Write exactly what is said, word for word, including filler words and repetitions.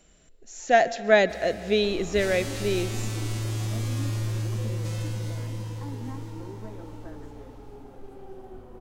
Set red at V zero, please.